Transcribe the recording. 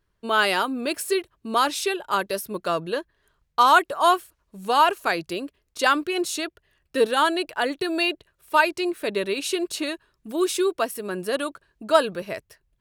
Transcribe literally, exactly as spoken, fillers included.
مایا mixed martial arts مُقابلہٕ، art of war فایٹنگ champion شپ، تہٕ رانِک ultimate fighting federation چھِ وُشوٗ پس منظرُک غلبہٕ ہٮ۪تھ۔